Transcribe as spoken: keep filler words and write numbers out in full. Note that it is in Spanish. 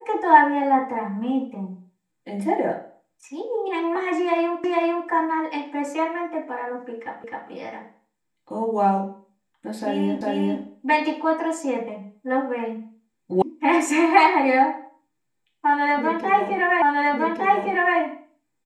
que todavía la transmiten. ¿En serio? Sí, además allí hay un, hay un canal especialmente para los pica, pica piedra. Oh, wow. No sabía, no sabía. Sí, veinticuatro siete, los ven. Wow. ¿En serio? Cuando de pronto ay, quiero ver, cuando de pronto ay, quiero ver.